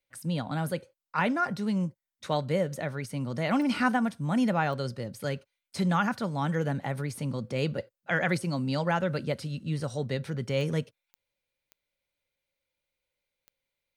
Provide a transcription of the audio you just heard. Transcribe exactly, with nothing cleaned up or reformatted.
meal. And I was like, I'm not doing twelve bibs every single day. I don't even have that much money to buy all those bibs. Like to not have to launder them every single day, but, or every single meal rather, but yet to use a whole bib for the day. Like